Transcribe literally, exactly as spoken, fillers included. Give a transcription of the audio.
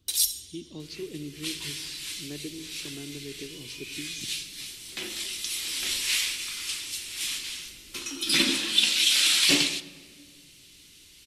He also engraved his medal commemorative of the peace.